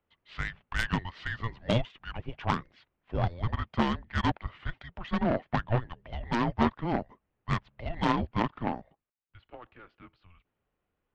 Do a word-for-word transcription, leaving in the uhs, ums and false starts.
Save big on the season's most beautiful trends. For a limited time, get up to fifty percent off by going to Blue Nile dot com. That's Blue Nile dot com. This podcast episode is